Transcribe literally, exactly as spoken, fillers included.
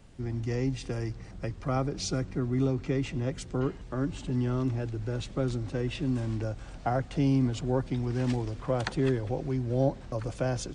We engaged a, a private sector relocation expert. Ernst and Young had the best presentation, and uh, our team is working with them over the criteria, what we want of the facets